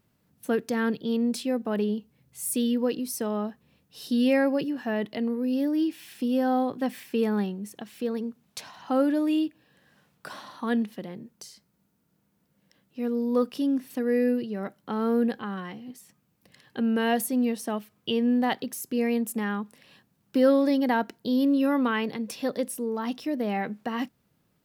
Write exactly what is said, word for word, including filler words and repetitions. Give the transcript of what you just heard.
Float down into your body, see what you saw, hear what you heard, and really feel the feelings of feeling totally confident. You're looking through your own eyes, immersing yourself in that experience now, building it up in your mind until it's like you're there, back